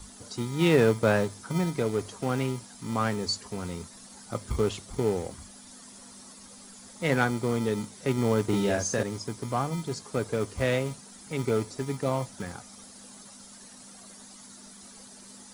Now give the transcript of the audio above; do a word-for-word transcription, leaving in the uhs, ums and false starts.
to you, but I'm going to go with twenty minus twenty, a push-pull. And I'm going to ignore the uh, settings at the bottom, just click OK and go to the golf map.